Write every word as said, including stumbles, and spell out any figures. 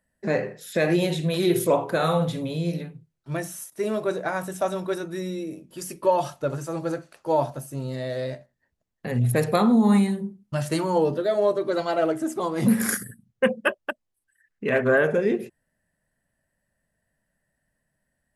Fe- Farinha de milho, flocão de milho. Mas tem uma coisa. Ah, vocês fazem uma coisa de que se corta. Vocês fazem uma coisa que corta, assim. É... A gente faz pamonha. Mas tem uma outra. Qual é uma outra coisa amarela que vocês comem? E agora tá difícil.